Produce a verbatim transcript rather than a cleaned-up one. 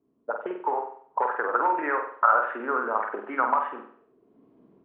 Da chico, Jorge Bergoglio ha sido el argentino más importante